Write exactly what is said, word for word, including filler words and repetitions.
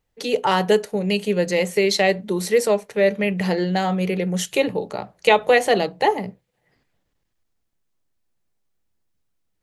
की आदत होने की वजह से शायद दूसरे सॉफ्टवेयर में ढलना मेरे लिए मुश्किल होगा। क्या आपको ऐसा लगता है?